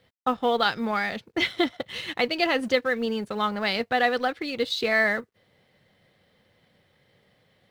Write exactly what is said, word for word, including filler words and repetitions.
A whole lot more. I think it has different meanings along the way, but I would love for you to share